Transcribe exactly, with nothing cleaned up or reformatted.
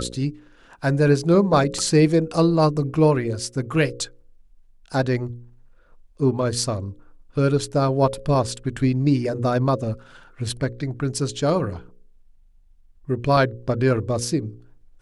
sixty, and there is no might save in Allah the Glorious, the Great, adding, O my son, heardest thou what passed between me and thy mother respecting Princess Jauharah? Replied Badr Basim,